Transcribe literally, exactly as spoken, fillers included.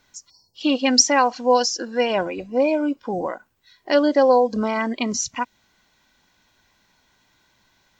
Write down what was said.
He himself was very, very poor, a little old man in spectacles